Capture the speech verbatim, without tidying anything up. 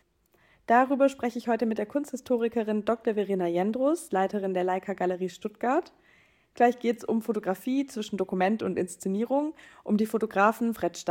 Darüber spreche ich heute mit der Kunsthistorikerin Doktor Verena Jendrus, Leiterin der Leica Galerie Stuttgart. Gleich geht es um Fotografie zwischen Dokument und Inszenierung, um die Fotografen Fred